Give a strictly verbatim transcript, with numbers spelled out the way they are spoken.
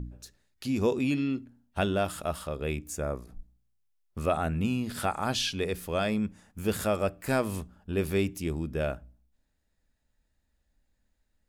כי הואיל הלך אחרי צו. ואני חעש לאפרים, וחרקב לבית יהודה.